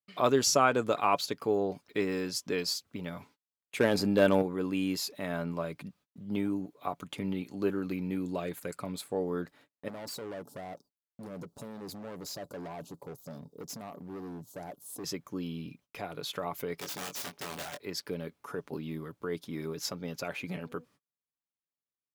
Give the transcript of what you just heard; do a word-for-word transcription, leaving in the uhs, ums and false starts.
Other side of the obstacle is this, you know, transcendental release and like new opportunity, literally new life that comes forward. And also like that, you know, the pain is more of a psychological thing. It's not really that physically catastrophic. It's not something that is going to cripple you or break you. It's something that's actually going to